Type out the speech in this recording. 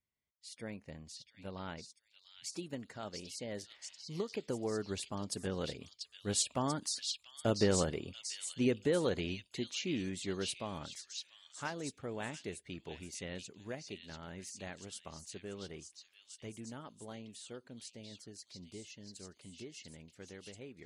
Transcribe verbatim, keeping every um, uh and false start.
strengthens the light. Stephen Covey says, look at the word responsibility. Responsibility. The ability to choose your response. Highly proactive people, he says, recognize that responsibility. They do not blame circumstances, conditions, or conditioning for their behavior.